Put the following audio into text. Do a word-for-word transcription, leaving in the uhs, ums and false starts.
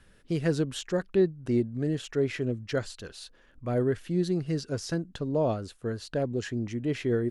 He has obstructed the administration of justice by refusing his assent to laws for establishing judiciary